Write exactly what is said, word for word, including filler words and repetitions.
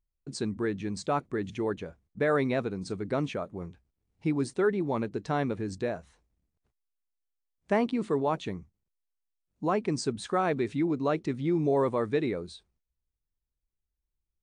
Hudson Bridge in Stockbridge, Georgia, bearing evidence of a gunshot wound. He was thirty-one at the time of his death. Thank you for watching. Like and subscribe if you would like to view more of our videos.